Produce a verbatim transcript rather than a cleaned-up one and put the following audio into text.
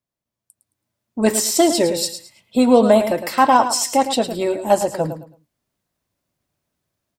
With scissors, he will make a cut-out sketch of you as a composer.